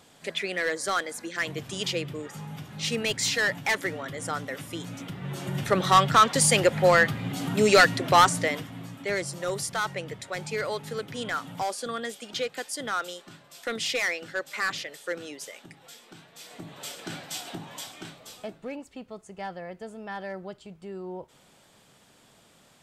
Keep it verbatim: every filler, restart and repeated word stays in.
Katrina Razon is behind the D J booth. She makes sure everyone is on their feet. From Hong Kong to Singapore, New York to Boston, there is no stopping the twenty-year-old Filipina, also known as D J Katsunami, from sharing her passion for music. It brings people together. It doesn't matter what you do.